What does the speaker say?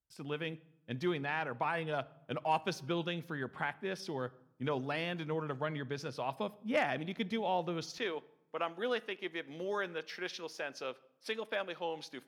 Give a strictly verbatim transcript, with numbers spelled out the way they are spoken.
living and doing that, or buying a an office building for your practice, or you know land in order to run your business off of? Yeah, I mean you could do all those too, but I'm really thinking of it more in the traditional sense of single family homes through